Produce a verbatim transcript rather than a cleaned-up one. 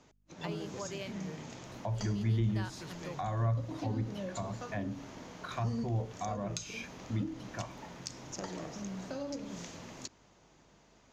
of the villages Arakovitica and Kato Arachvitica.